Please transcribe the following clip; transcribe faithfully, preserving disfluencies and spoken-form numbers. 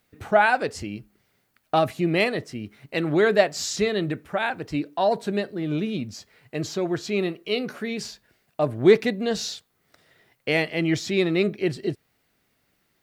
depravity of humanity and where that sin and depravity ultimately leads. And so we're seeing an increase of wickedness, and, and you're seeing an in, it's, it's